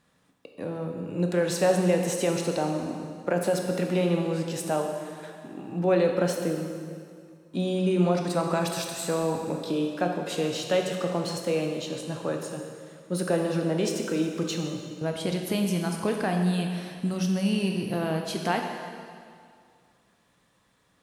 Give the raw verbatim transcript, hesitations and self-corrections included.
Например, связано ли это с тем, что там процесс потребления музыки стал более простым? Или, может быть, вам кажется, что все окей? Как вообще считаете, в каком состоянии сейчас находится музыкальная журналистика и почему? Вообще рецензии, насколько они нужны э, читать